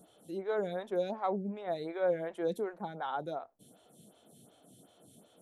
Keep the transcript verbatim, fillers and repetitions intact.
一个人觉得他污蔑，一个人觉得就是他拿的。